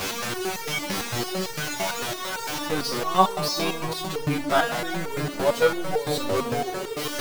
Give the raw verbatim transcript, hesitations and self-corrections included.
His arm seems to be battling with whatever was going on.